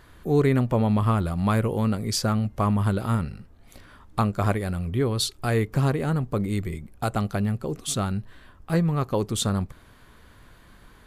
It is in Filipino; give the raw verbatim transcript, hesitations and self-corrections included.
uri ng pamamahala, mayroon ang isang pamahalaan. Ang kaharian ng Diyos ay kaharian ng pag-ibig at ang kanyang kautusan ay mga kautusan ng